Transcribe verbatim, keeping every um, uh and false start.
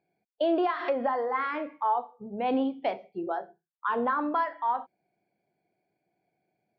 India is a land of many festivals. A number of